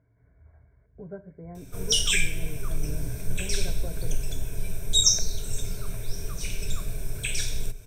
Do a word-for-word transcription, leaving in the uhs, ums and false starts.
Udapepean iruzkin dira izan nuen, zurrengurako ateratzen.